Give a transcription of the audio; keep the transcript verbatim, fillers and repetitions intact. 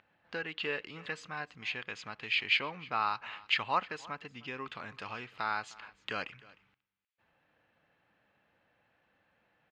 داره که این قسمت میشه قسمت ششم و چهار قسمت دیگه رو تا انتهای فصل داریم.